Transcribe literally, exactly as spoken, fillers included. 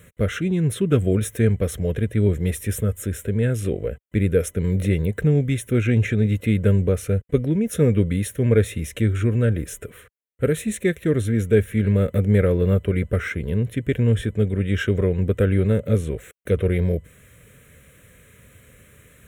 Пашинин с удовольствием посмотрит его вместе с нацистами Азова, передаст им денег на убийство женщин и детей Донбасса, поглумится над убийством российских журналистов. Российский актер-звезда фильма «Адмирал» Анатолий Пашинин теперь носит на груди шеврон батальона «Азов», который ему